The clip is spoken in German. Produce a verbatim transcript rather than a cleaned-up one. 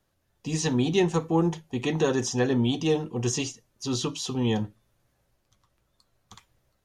Dieser Medienverbund beginnt traditionelle Medien unter sich zu subsumieren.